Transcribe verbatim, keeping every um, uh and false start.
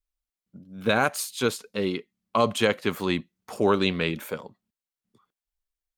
That's just a objectively poorly made film.